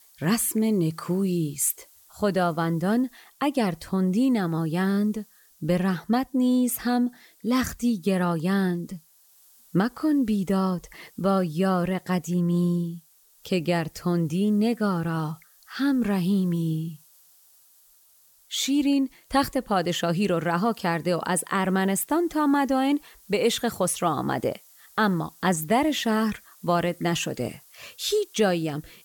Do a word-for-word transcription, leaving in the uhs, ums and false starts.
رسم نکویی است. خداوندان اگر تندی نمایند، به رحمت نیز هم لختی گرایند. مکن بیداد با یار قدیمی، که گر تندی نگارا هم رحیمی. شیرین تخت پادشاهی رو رها کرده و از ارمنستان تا مدائن به عشق خسرو آمده، اما از در شهر وارد نشده. هیچ جاییم